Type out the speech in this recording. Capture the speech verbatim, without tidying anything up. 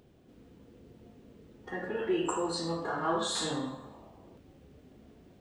They're going to be closing up the house soon.